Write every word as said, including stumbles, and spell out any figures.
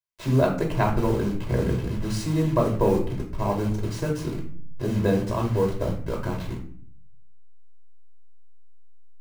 She left the capital in the carriage and proceeded by boat to the province of Setsu, and thence on horseback to Akashi.